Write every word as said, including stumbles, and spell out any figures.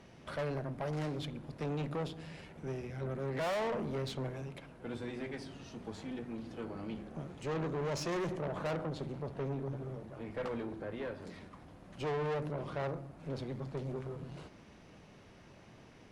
en la campaña, en los equipos técnicos de Álvaro Delgado, y a eso me voy a dedicar. Pero se dice que es su, su posible ministro de Economía. Bueno, yo lo que voy a hacer es trabajar con los equipos técnicos de Álvaro Delgado. ¿El cargo le gustaría hacer? Yo voy a trabajar en los equipos técnicos de Álvaro Delgado.